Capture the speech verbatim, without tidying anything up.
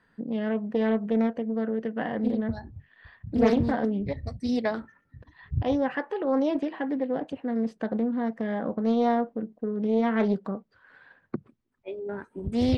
يا رب يا رب انها تكبر وتبقى قدنا. ايوه، ظريفة ظريفة قوي. خطيرة. ايوه، حتى الاغنية دي لحد دلوقتي احنا بنستخدمها كاغنية فولكلورية عريقة. ايوه دي